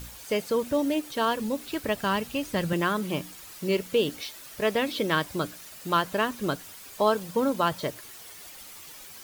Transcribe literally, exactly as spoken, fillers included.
Sesotho में चार मुख्य प्रकार के सर्वनाम हैं: निरपेक्ष, प्रदर्शनात्मक, मात्रात्मक और गुणवाचक।